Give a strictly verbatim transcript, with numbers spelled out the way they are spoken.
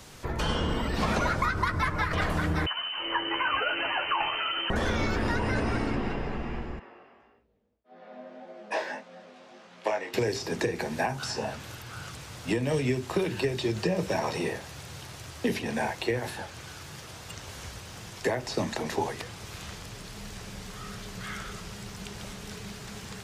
Funny place to take a nap, son. You know you could get your death out here if you're not careful. Got something for you.